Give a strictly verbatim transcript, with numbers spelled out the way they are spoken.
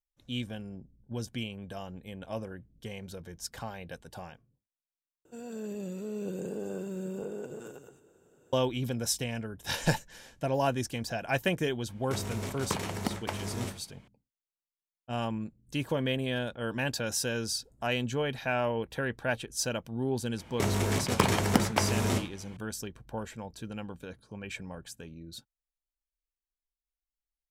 even was being done in other games of its kind at the time. Below even the standard that, that a lot of these games had. I think that it was worse than the first games, which is interesting. Um, Decoy Mania, or Manta, says, I enjoyed how Terry Pratchett set up rules in his books where essentially a person's sanity is inversely proportional to the number of exclamation marks they use.